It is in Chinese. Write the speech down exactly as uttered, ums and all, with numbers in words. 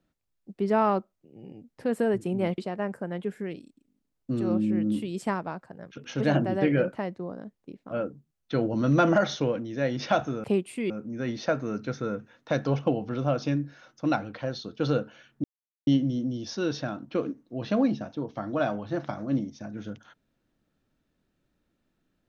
比较嗯特色的景点去一下，但可能就是就是去一下吧，可能是是这样，待在人太多的地方。呃，就我们慢慢说，你再一下子可以去，呃、你这一下子就是太多了，我不知道先从哪个开始。就是你你你你是想就我先问一下，就反过来我先反问你一下，就是